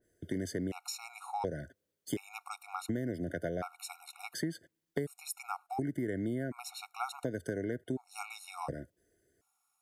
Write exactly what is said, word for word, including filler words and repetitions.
ότι είναι σε μια ξένη χώρα και είναι προετοιμασμένος να καταλάβει ξένες λέξεις, πέφτει στην απόλυτη ηρεμία μέσα σε κλάσματα δευτερολέπτου για λίγη ώρα.